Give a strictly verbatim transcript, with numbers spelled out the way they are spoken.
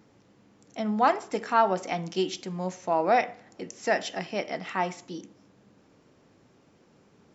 and once the car was engaged to move forward it surged ahead at high speed